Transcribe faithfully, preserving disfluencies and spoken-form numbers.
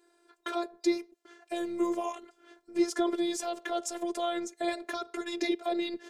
cut deep and move on. These companies have cut several times and cut pretty deep. I mean,